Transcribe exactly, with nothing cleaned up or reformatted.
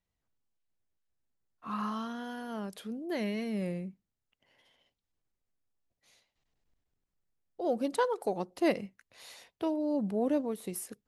아, 좋네. 어, 괜찮을 것 같아. 또 뭘 해볼 수 있을까?